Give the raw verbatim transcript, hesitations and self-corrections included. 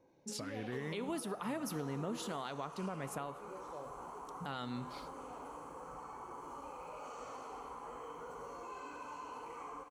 Exciting. It was, I was really emotional. I walked in by myself. Um,